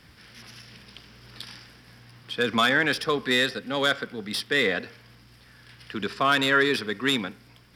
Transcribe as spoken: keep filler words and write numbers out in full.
It says, my earnest hope is that no effort will be spared to define areas of agreement